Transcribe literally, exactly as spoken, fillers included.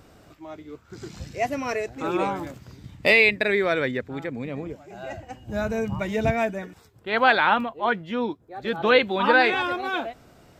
Mario ऐसे मारे ए interview वाले भैया पूछे मुझे मुझे याद है भैया लगा दे केवल हम और जू जो दो ही पहुंच रहे